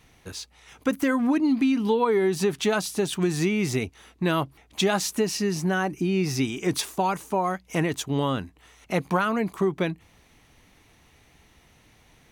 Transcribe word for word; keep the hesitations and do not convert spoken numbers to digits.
But there wouldn't be lawyers if justice was easy. No, justice is not easy. It's fought for and it's won. At Brown and Crouppen,